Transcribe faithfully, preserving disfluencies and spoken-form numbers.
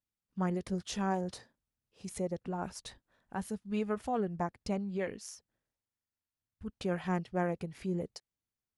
"My little child," he said at last, as if we were fallen back ten years. "Put your hand where I can feel it."